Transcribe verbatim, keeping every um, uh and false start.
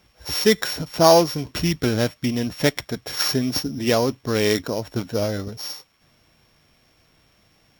six thousand people have been infected since the outbreak of the virus.